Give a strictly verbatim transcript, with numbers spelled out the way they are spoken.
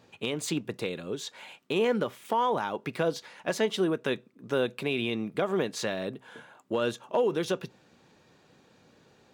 and seed potatoes, and the fallout, because essentially what the, the Canadian government said was, oh, there's a